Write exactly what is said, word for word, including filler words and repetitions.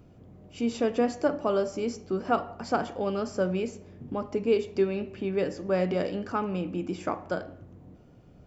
she suggested policies to help such owners service mortgage during periods where their income may be disrupted